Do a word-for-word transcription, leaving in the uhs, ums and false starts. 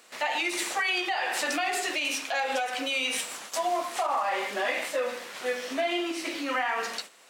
that used free notes. So most of these um, guys can use four or five notes, so we're mainly sticking around